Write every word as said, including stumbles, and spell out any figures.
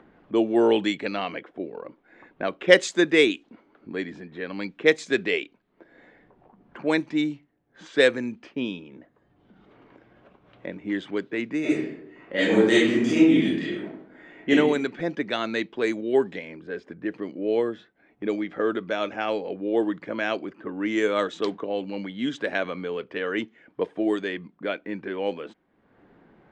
the World Economic Forum. Now, catch the date, ladies and gentlemen, catch the date. twenty seventeen. And here's what they did, and what they continue to do. You know, in the Pentagon, they play war games as to different wars. You know, we've heard about how a war would come out with Korea, our so-called, when we used to have a military, before they got into all this